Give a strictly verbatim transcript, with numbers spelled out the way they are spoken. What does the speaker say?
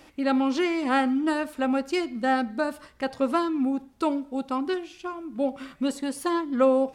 Il a mangé un œuf, la moitié d'un bœuf, quatre-vingts moutons, autant de jambon. Monsieur Saint-Laurent